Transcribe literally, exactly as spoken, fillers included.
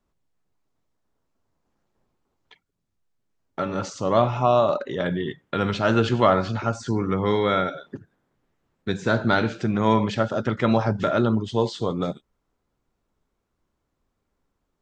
انا الصراحه يعني انا مش عايز اشوفه علشان حاسه اللي هو من ساعه ما عرفت ان هو مش عارف قتل كام واحد بقلم رصاص ولا